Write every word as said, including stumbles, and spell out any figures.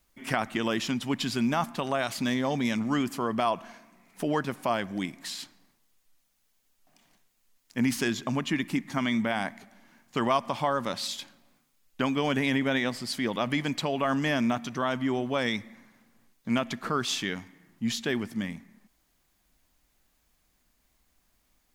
calculations, which is enough to last Naomi and Ruth for about four to five weeks. And he says, I want you to keep coming back throughout the harvest. Don't go into anybody else's field. I've even told our men not to drive you away and not to curse you. You stay with me.